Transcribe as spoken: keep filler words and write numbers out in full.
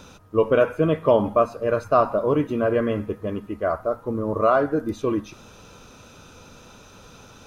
L'operazione Compass era stata originariamente pianificata come un raid di soli cinque